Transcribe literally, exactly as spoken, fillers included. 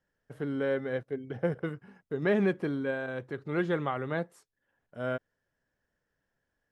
في ال في ال في مهنة ال- تكنولوجيا المعلومات.